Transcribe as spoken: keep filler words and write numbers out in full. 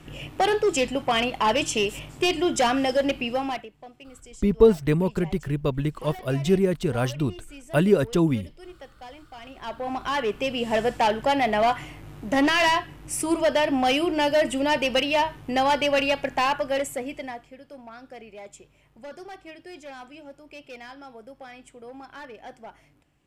પરંતુ જેટલું પાણી આવે છે તેટલું જામનગરને પીવા માટે pumping station people's democratic રિપબ્लिक of अल्जेरियाचे राजदूत अली अचौवी तत्कालीन पाणी આપવામાં આવે તેવી હળવદ તાલુકાના નવા ધનાળા, સુરવદર, મયુરનગર, જૂના દેવળિયા, નવા દેવળિયા, પ્રતાપગઢ સહિતના ખેડૂતો માંગ કરી રહ્યા છે। વધુમાં ખેડૂતોએ જણાવ્યું હતું કે કેનાલમાં વધુ પાણી છોડવામાં આવે અથવા